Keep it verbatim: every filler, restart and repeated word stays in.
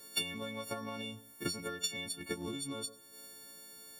If you money up our money, isn't there a chance we could lose most?